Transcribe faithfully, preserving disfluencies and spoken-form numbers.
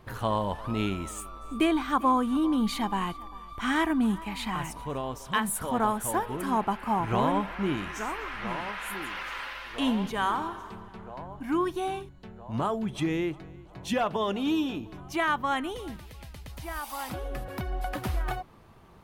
خواه نیست. دل هوایی می شود، پر می کشد از خراسان, از خراسان تا به کابل. راه نیست. اینجا روی موج جوانی. جوانی جوانی